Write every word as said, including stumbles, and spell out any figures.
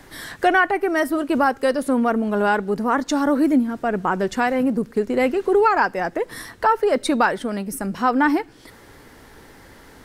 कर्नाटक के मैसूर की बात करें तो सोमवार, मंगलवार, बुधवार चारों ही दिन यहाँ पर बादल छाए रहेंगे, धूप खिलती रहेगी। गुरुवार आते आते काफ़ी अच्छी बारिश होने की संभावना है।